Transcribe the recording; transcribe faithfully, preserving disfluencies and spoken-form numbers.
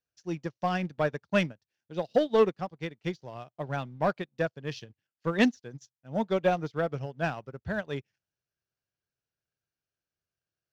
defined by the claimant. There's a whole load of complicated case law around market definition. For instance, I won't go down this rabbit hole now, but apparently